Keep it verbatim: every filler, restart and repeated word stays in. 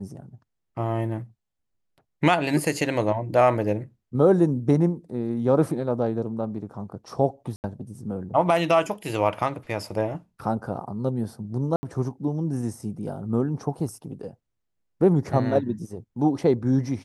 yani. Aynen. Merlin'i seçelim o zaman. Devam edelim. Merlin benim e, yarı final adaylarımdan biri kanka. Çok güzel bir dizi Merlin. Ama bence daha çok dizi var kanka piyasada ya. Kanka anlamıyorsun. Bunlar çocukluğumun dizisiydi yani. Merlin çok eski bir de. Ve mükemmel bir Hmm. dizi. Bu şey büyücü işte.